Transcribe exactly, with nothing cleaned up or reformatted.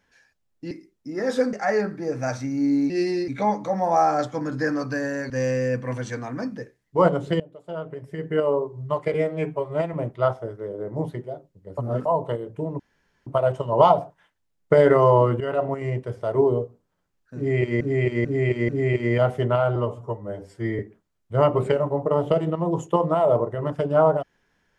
Y, y eso em- ahí empiezas. ¿Y, y cómo, cómo vas convirtiéndote de- profesionalmente? Bueno, sí, entonces al principio no querían ni ponerme en clases de, de música, porque decían, Ajá. no, que tú para eso no vas, pero yo era muy testarudo y, y- y al final los convencí. Yo me pusieron con un profesor y no me gustó nada, porque él me enseñaba